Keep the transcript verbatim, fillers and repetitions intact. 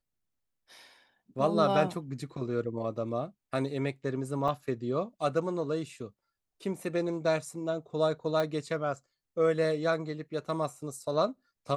Vallahi ben Valla çok gıcık oluyorum o adama. Hani emeklerimizi mahvediyor. Adamın olayı şu. Kimse benim dersimden kolay kolay geçemez. Öyle yan gelip yatamazsınız falan.